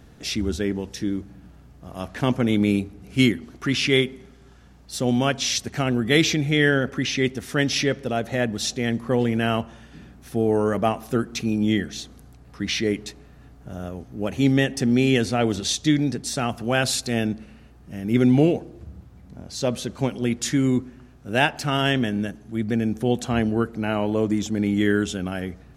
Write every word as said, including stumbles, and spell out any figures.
she was able to uh, accompany me here. Appreciate so much the congregation here. Appreciate the friendship that I've had with Stan Crowley now for about thirteen years. Appreciate uh, what he meant to me as I was a student at Southwest, and and even more uh, subsequently to that time, and that we've been in full-time work now, lo, these many years, and I